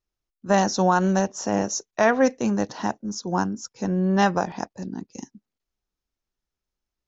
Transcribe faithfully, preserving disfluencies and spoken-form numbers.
There's one that says, everything that happens once can never happen again.